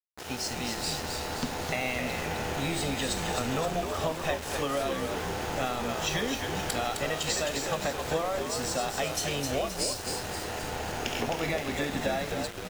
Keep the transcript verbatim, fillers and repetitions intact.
piece it is, and using just a normal compact fluoro um, tube, uh, Energy Saver compact fluoro. This is uh, eighteen watts. What we're going to do today is